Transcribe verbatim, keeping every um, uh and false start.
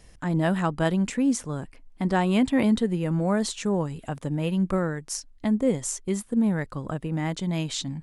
I know how budding trees look, and I enter into the amorous joy of the mating birds, and this is the miracle of imagination.